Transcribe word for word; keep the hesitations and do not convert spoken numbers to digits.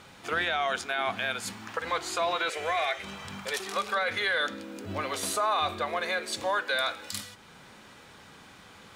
Three hours now, and it's pretty much solid as a rock. And if you look right here, when it was soft, I went ahead and scored that.